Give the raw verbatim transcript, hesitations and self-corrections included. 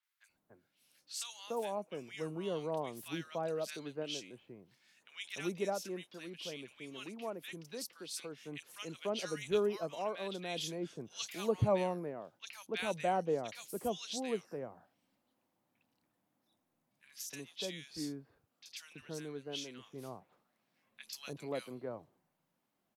So often, when we are wronged, we fire up the resentment machine. And we get out the instant replay machine, and we want to convict this person in front of a jury of our own imagination. Look how wrong they are. Look how bad they are. Look how foolish they are. And instead you choose to turn the resentment machine off and to let them go.